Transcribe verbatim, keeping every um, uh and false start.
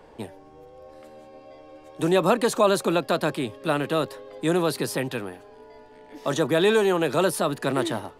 दुनिया भर के स्कॉलर्स को लगता था कि प्लैनेट अर्थ यूनिवर्स के सेंटर में, और जब गैलीलियो ने उन्हें गलत साबित करना चाहा